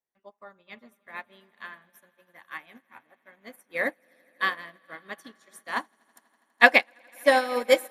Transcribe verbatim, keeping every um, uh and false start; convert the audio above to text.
example, for me, I'm just grabbing um, something that I am proud of from this year, um, from my teacher stuff. Okay, so this